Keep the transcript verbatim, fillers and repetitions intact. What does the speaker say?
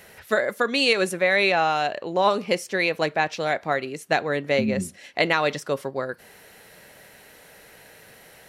For for me, it was a very uh, long history of like bachelorette parties that were in Vegas, mm. and now I just go for work.